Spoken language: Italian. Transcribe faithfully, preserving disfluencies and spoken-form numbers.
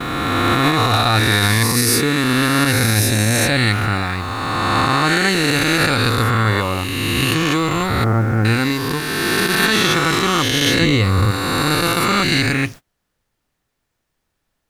Le condizioni non mi hanno mai permesso di iniziare neanche una live, ma non hai immediatamente la piattaforma viola. Un giorno, dell'amico, fece partire una pubblicità di Anchor, una piattaforma che gli permette